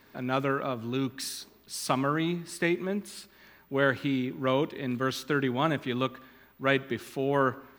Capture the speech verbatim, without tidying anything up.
another of Luke's summary statements, where he wrote in verse thirty-one, if you look right before